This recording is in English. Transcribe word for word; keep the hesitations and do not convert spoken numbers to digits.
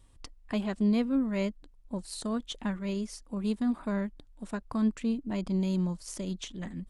I have never read of such a race or even heard of a country by the name of Sageland.